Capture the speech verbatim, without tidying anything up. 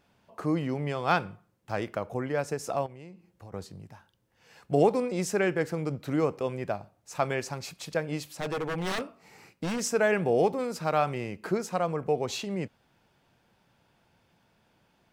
그 유명한 다윗과 골리앗의 싸움이 벌어집니다. 모든 이스라엘 백성들은 두려워 떱니다. 사무엘상 십칠 장 이십사 절에 보면 이스라엘 모든 사람이 그 사람을 보고 심히